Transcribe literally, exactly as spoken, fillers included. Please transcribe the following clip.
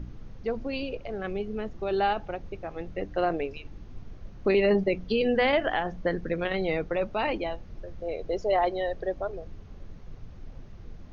Yo fui en la misma escuela prácticamente toda mi vida. Fui desde kinder hasta el primer año de prepa y ya después de, de ese año de prepa me...